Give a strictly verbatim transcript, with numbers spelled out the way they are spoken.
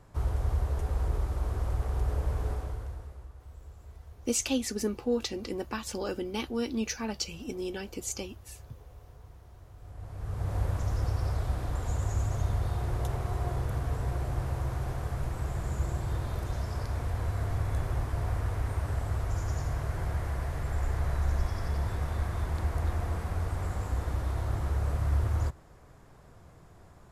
This case was important in the battle over network neutrality in the United States.